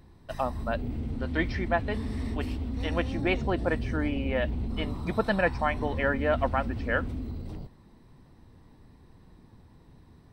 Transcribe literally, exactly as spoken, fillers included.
um, uh, the three tree method, which in which you basically put a tree uh, in, you put them in a triangle area around the chair.